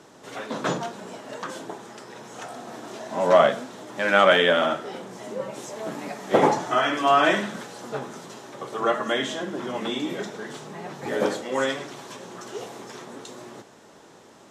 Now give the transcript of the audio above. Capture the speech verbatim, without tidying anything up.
All right, handing out a, uh, a timeline of the Reformation that you'll need here this morning.